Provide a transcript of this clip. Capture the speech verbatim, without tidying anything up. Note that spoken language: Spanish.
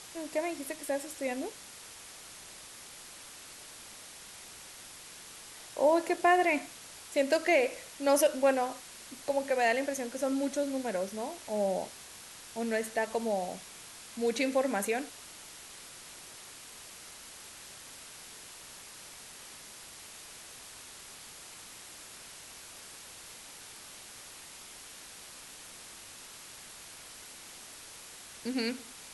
¿Qué me dijiste que estabas estudiando? ¡Oh, qué padre! Siento que no so- bueno, como que me da la impresión que son muchos números, ¿no? O, o no está como mucha información. Ujú.